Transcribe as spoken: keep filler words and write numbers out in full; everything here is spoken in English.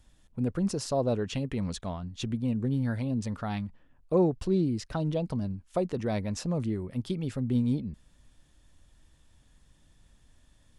When the princess saw that her champion was gone, she began wringing her hands and crying, "Oh, please, kind gentlemen, fight the dragon, some of you, and keep me from being eaten."